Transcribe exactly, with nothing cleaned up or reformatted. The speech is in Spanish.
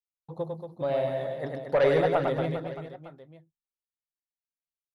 Como, eh, el- por ahí de la pandemia.